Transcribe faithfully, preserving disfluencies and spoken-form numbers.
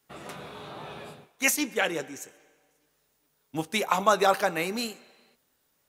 कैसी प्यारी हदीस है। मुफ्ती अहमद यार का नईमी